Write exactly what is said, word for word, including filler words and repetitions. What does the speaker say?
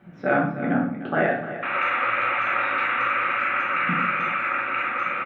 So, you know, play it.